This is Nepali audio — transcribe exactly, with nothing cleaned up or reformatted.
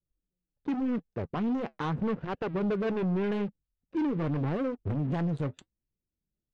किन तपाईले आफ्नो खाता बन्द गर्ने निर्णय किन गर्नुभयो भनी जान्न सक्छु।